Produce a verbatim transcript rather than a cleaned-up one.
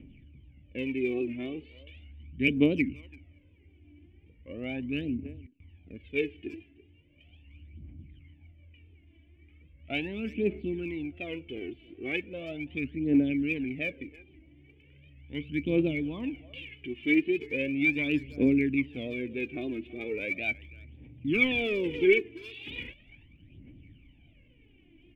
In the old house, dead bodies. Alright then, let's face it. I never faced so many encounters. Right now I'm facing and I'm really happy. It's because I want to face it, and you guys already saw it, that how much power I got. Yo, bitch!